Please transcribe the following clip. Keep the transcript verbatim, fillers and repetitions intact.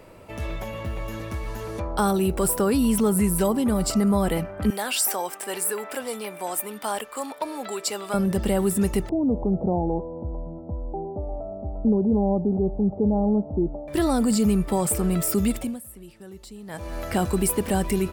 Ali postoji izlaz iz ove noćne more. Naš softver za upravljanje voznim parkom omogućava vam da preuzmete punu kontrolu. Nudimo obilje funkcionalnosti prilagođenim poslovnim subjektima svih veličina kako biste pratili